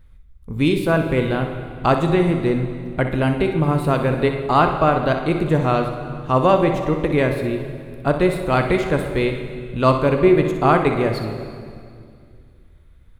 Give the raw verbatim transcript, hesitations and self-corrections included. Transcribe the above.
ਵੀਹ ਸਾਲ ਪਹਿਲਾਂ ਅੱਜ ਦੇ ਹੀ ਦਿਨ ਅਟਲਾਂਟਿਕ ਮਹਾਸਾਗਰ ਦੇ ਆਰ ਪਾਰ ਦਾ ਇੱਕ ਜਹਾਜ਼ ਹਵਾ ਵਿੱਚ ਟੁੱਟ ਗਿਆ ਸੀ ਅਤੇ ਸਕਾਟਿਸ਼ ਕਸਬੇ ਲੌਕਰਬੀ ਵਿੱਚ ਆ ਡਿੱਗਿਆ ਸੀ।